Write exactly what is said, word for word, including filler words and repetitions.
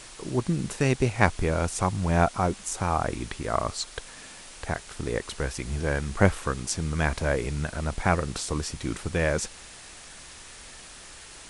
"Wouldn't they be happier somewhere outside?" he asked, tactfully expressing his own preference in the matter in an apparent solicitude for theirs.